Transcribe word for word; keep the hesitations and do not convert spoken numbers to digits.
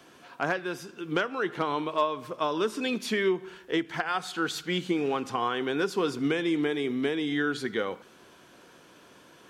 I had this memory come of uh, listening to a pastor speaking one time, and this was many, many, many years ago.